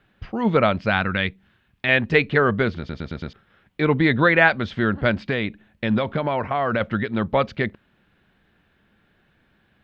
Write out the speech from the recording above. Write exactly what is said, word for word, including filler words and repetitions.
prove it on Saturday, and take care of business. It'll be a great atmosphere in Penn State, and they'll come out hard after getting their butts kicked